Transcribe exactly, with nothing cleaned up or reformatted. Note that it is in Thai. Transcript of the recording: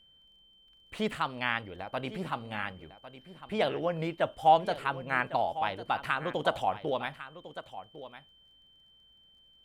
พี่ทำงานอยู่แล้วตอนนี้พี่ทำงานอยู่ตอนนี้พี่พี่อยากรู้ว่านิดจะพร้อมจะทำงานต่อไปหรือเปล่าถามตรงๆจะถอนตัวไหมถามตรงๆจะถอนตัวไหม